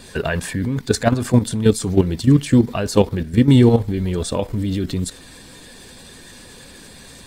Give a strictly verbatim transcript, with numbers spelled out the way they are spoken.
einfügen. Das Ganze funktioniert sowohl mit YouTube als auch mit Vimeo. Vimeo ist auch ein Videodienst.